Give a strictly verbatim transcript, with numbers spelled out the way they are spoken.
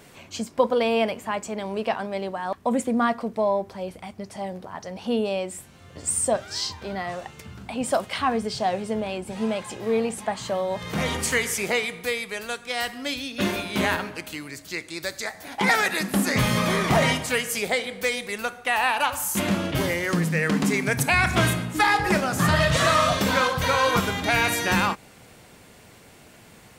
She's bubbly and exciting and we get on really well. Obviously Michael Ball plays Edna Turnblad and he is such, you know, he sort of carries the show, he's amazing, he makes it really special. Hey Tracy, hey baby, look at me, I'm the cutest chickie that you ever did see. Hey Tracy, hey baby, look at us, where is there a team that's half as fabulous? Let's go, go, go in the past now.